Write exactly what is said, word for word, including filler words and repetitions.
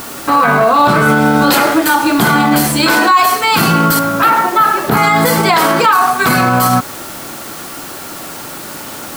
Well, open up your mind and see like me. Open up your plans and then you're free.